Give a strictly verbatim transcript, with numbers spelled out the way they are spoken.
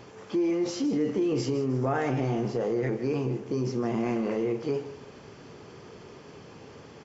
Can you see the things in my hands here, okay? The things in my hand here, okay?